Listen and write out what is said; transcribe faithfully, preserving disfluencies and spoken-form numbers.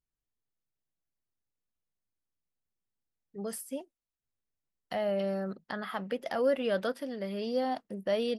بصي، آم، انا حبيت قوي الرياضات اللي هي زي